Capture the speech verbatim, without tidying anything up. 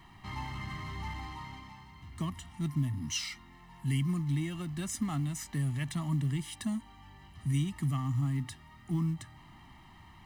Gott wird Mensch. Leben und Lehre des Mannes, der Retter und Richter, Weg, Wahrheit und